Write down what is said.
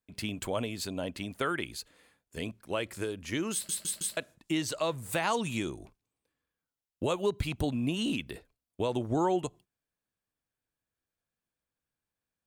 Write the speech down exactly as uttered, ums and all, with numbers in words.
nineteen twenties and nineteen thirties. Think like the Jews. That is of value. What will people need? Well, the world